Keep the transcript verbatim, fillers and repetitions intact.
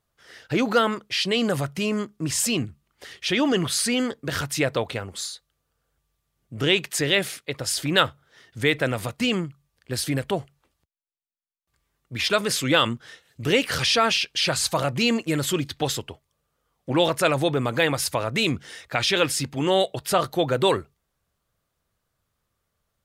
היו גם שני נווטים מסין, שהיו מנוסים בחציית האוקיינוס. דרייק צירף את הספינה ואת הנווטים לספינתו. בשלב מסוים, דרייק חשש שהספרדים ינסו לתפוס אותו. הוא לא רצה לבוא במגע עם הספרדים, כאשר על סיפונו אוצר כה גדול.